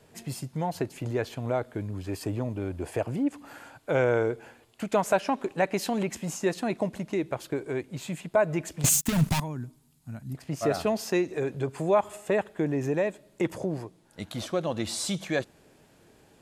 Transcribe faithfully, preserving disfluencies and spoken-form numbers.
Explicitement, cette filiation-là que nous essayons de, de faire vivre, euh, tout en sachant que la question de l'explicitation est compliquée, parce qu'il euh, ne suffit pas d'expliciter en parole. Voilà. L'explicitation, voilà. c'est euh, de pouvoir faire que les élèves éprouvent. Et qu'ils soient dans des situations